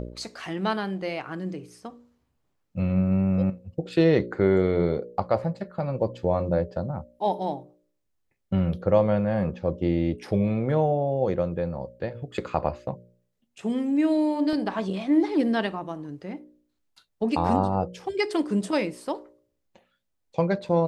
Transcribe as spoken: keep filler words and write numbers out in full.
혹시 갈 만한 데 아는 데 있어? 음, 혹시 그, 아까 산책하는 것 좋아한다 했잖아. 어, 어. 음, 그러면은 저기 종묘 이런 데는 어때? 혹시 가봤어? 종묘는 나 옛날 옛날에 가봤는데. 거기 근처, 아, 조- 청계천 근처에 있어? 청계천